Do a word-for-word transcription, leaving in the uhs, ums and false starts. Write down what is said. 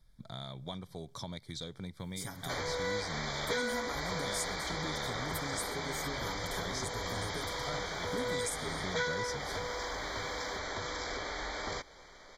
uh, wonderful comic who's opening for me, Alex Hughes, and uh, yeah,